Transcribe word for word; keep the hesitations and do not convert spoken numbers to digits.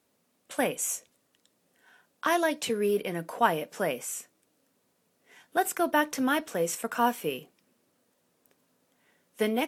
Place. I like to read in a quiet place. Let's go back to my place for coffee. The next